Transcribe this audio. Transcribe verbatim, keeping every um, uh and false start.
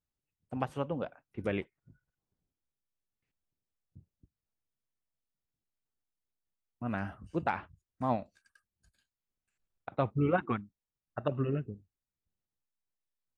tempat sesuatu nggak di balik? Mana? Kuta? Mau? Atau Blue Lagoon? Atau Blue Lagoon?